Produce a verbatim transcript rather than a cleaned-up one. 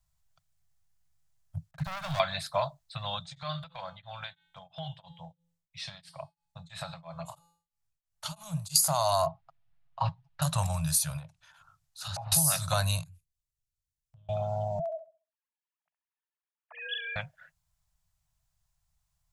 それでもあれですか、その時間とかは日本列島、本島と一緒ですか？時差とかはなかっ多分時差あったと思うんですよね。さた。あ、そうなんですか。すがに。おー。え